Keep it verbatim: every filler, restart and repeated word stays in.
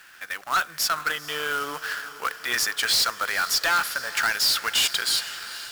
And they want somebody new? What, is it just somebody on staff and they're trying to switch to